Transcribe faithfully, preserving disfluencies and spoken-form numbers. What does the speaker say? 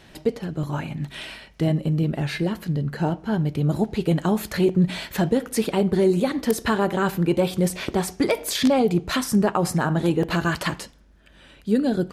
bitter bereuen, denn in dem erschlaffenden Körper mit dem ruppigen Auftreten verbirgt sich ein brillantes Paragraphengedächtnis, das blitzschnell die passende Ausnahmeregel parat hat. Jüngere